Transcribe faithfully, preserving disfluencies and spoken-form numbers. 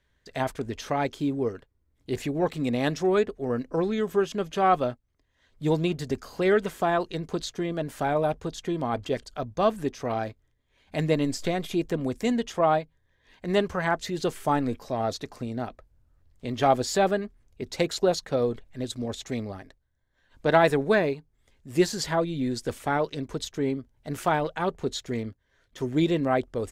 after the try keyword. If you're working in Android or an earlier version of Java, you'll need to declare the file input stream and file output stream objects above the try, and then instantiate them within the try, and then perhaps use a finally clause to clean up. In Java seven, it takes less code and is more streamlined. But either way, this is how you use the file input stream and file output stream to read and write both